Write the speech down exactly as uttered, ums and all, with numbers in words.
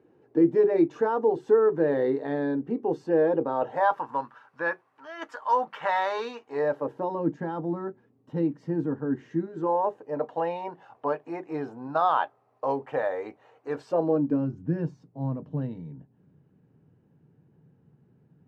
They did a travel survey, and people said, about half of them, that it's okay if a fellow traveler takes his or her shoes off in a plane, but it is not okay if someone does this on a plane.